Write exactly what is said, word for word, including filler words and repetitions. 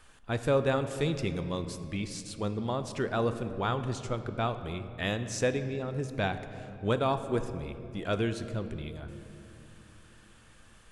I fell down fainting amongst the beasts when the monster elephant wound his trunk about me and, setting me on his back, went off with me, the others accompanying us.